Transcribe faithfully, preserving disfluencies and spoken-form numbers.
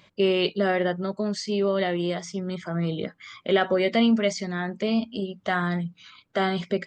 que la verdad no concibo la vida sin mi familia. El apoyo tan impresionante y tan, tan espectacular